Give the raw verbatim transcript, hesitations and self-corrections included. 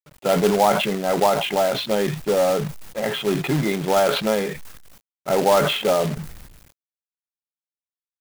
I've been watching, I watched last night, uh, actually two games last night. I watched um,